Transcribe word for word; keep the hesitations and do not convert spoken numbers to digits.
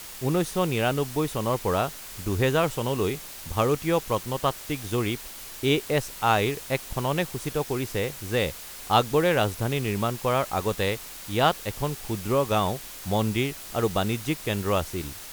ঊনৈশ নিৰানব্বৈ চনৰ পৰা দুহেজাৰ চনলৈ ভাৰতীয় প্ৰত্নতাত্ত্বিক জৰীপ (এ এছ আই)ৰ এক খননে সূচিত কৰিছে যে আকবৰে ৰাজধানী নিৰ্মাণ কৰাৰ আগতে ইয়াত এখন ক্ষুদ্ৰ গাঁও, মন্দিৰ আৰু বাণিজ্যিক কেন্দ্ৰ আছিল।